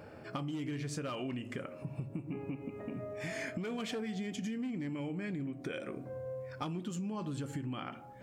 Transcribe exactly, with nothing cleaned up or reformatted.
A minha igreja será única. Não acharei diante de mim nem Maomé nem Lutero. Há muitos modos de afirmar.